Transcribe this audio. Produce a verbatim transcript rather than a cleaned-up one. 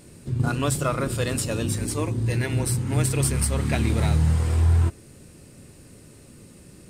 a nuestra referencia del sensor tenemos nuestro sensor calibrado.